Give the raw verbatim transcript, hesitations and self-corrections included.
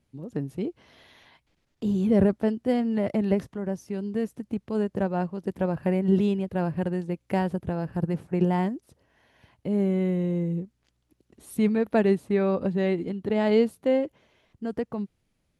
en sí. Y de repente en la, en la exploración de este tipo de trabajos, de trabajar en línea, trabajar desde casa, trabajar de freelance, eh, sí me pareció, o sea, entré a este, no te compro